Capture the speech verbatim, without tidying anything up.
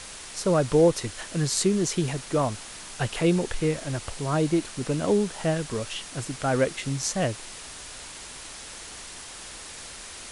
So I bought it, and as soon as he had gone, I came up here and applied it with an old hairbrush as the directions said.